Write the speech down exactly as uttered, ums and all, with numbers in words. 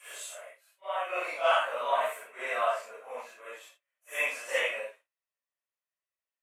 just strange. Like looking back at life and realising the point at which things are taken